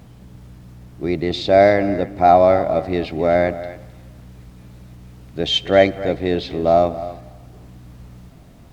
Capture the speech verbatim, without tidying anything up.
We discern the power of his word, the strength of his love,